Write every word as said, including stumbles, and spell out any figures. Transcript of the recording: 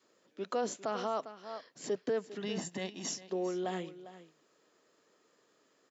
Because Tahap, certain place there is no line.